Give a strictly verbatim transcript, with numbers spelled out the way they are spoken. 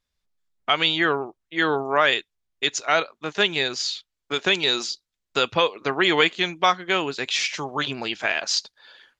I mean, you're you're right. It's I, the thing is the thing is the po the reawakened Bakugo was extremely fast.